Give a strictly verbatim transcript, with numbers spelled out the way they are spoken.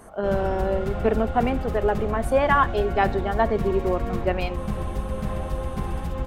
uh, il pernottamento per la prima sera e il viaggio di andata e di ritorno, ovviamente.